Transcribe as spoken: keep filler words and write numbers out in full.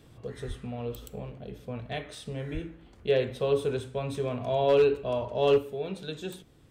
what's the smallest phone? iPhone X maybe. Yeah, it's also responsive on all uh, all phones. Let's just